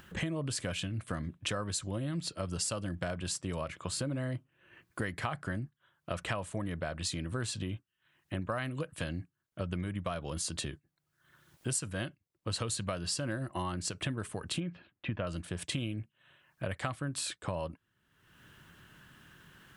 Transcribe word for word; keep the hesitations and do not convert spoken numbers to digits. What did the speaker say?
Panel discussion from Jarvis Williams of the Southern Baptist Theological Seminary, Greg Cochran of California Baptist University, and Brian Litfin of the Moody Bible Institute. This event was hosted by the Center on September fourteenth, twenty fifteen, at a conference called